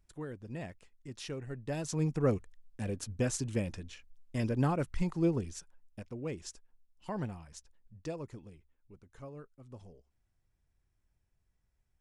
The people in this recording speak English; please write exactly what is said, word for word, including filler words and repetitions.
Square at the neck, it showed her dazzling throat at its best advantage, and a knot of pink lilies at the waist, harmonized delicately with the color of the whole.